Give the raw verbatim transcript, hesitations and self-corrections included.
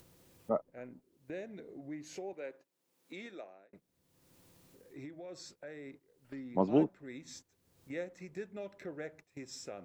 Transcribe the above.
Right. And then we saw that Eli, he was a the high priest, yet he did not correct his son.